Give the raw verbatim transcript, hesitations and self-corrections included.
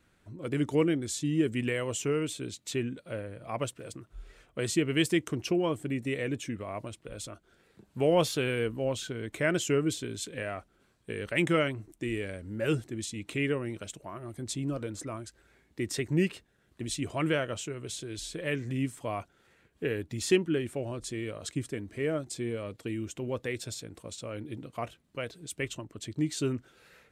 Og det vil grundlæggende sige, at vi laver services til øh, arbejdspladsen. Og jeg siger bevidst ikke kontoret, fordi det er alle typer arbejdspladser. Vores, øh, vores kerneservices er øh, rengøring, det er mad, det vil sige catering, restauranter, kantiner og den slags. Det er teknik, det vil sige håndværkerservices, alt lige fra øh, de simple i forhold til at skifte en pære til at drive store datacentre, så en, en ret bredt spektrum på tekniksiden.